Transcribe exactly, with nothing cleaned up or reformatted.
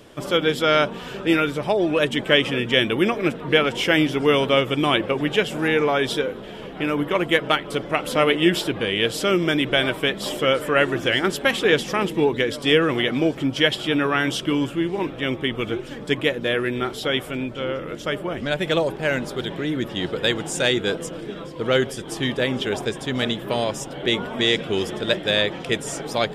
So there's a, you know, there's a whole education agenda. We're not going to be able to change the world overnight, but we just realise that, you know, we've got to get back to perhaps how it used to be. There's so many benefits for, for everything, and especially as transport gets dearer and we get more congestion around schools, we want young people to, to get there in that safe and uh, safe way. I mean, I think a lot of parents would agree with you, but they would say that the roads are too dangerous. There's too many fast, big vehicles to let their kids cycle